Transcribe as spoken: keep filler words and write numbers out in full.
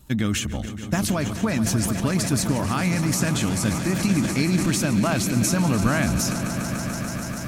Negotiable. That's why Quince is the place to score high-end essentials at fifty to eighty percent less than similar brands.